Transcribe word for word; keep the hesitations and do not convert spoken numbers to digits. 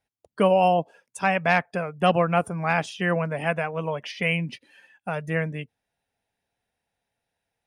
go all tie it back to Double or Nothing last year when they had that little exchange uh, during the